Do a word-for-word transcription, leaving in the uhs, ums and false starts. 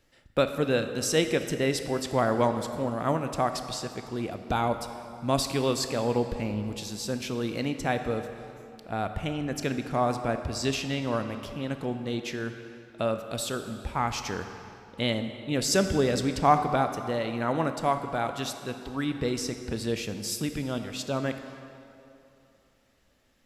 But for the, the sake of today's SportsSquire Wellness Corner, I want to talk specifically about musculoskeletal pain, which is essentially any type of uh, pain that's going to be caused by positioning or a mechanical nature of a certain posture. And, you know, simply as we talk about today, you know, I want to talk about just the three basic positions: sleeping on your stomach,